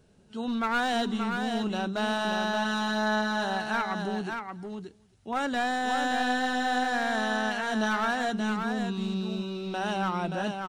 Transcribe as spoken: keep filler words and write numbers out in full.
أنتم عابدون ما أعبد ولا أنا عابد ما